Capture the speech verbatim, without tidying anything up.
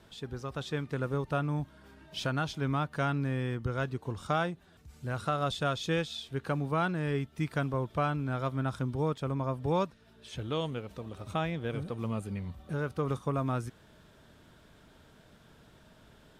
שבעזרת השם תלווה אותנו שנה שלמה כאן ברדיו כל חי, לאחר השעה שש, וכמובן איתי כאן באולפן הרב מנחם ברוד. שלום הרב ברוד. שלום, ערב טוב לך חיים, וערב טוב למאזינים. ערב טוב לכל המאזינים.